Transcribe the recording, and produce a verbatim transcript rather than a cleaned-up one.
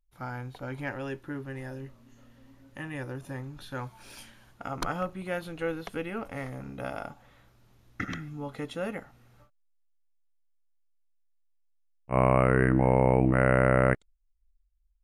fine, so I can't really prove any other any other thing. So um, I hope you guys enjoyed this video, and uh, we'll catch you later. I'm all Mac.